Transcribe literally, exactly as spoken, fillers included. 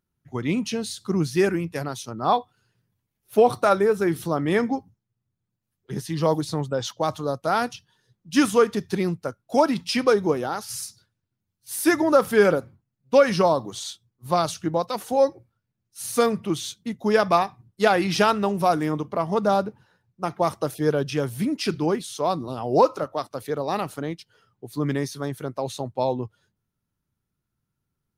Corinthians, Cruzeiro e Internacional, Fortaleza e Flamengo, esses jogos são os das quatro da tarde, dezoito e trinta, Coritiba e Goiás, segunda-feira, dois jogos, Vasco e Botafogo, Santos e Cuiabá, e aí já não valendo para a rodada, na quarta-feira, dia vinte e dois, só na outra quarta-feira lá na frente, o Fluminense vai enfrentar o São Paulo